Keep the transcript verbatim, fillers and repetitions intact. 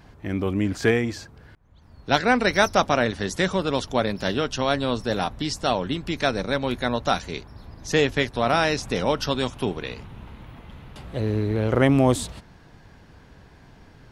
en dos mil seis. La gran regata para el festejo de los cuarenta y ocho años de la pista olímpica de remo y canotaje se efectuará este ocho de octubre. El, el remo es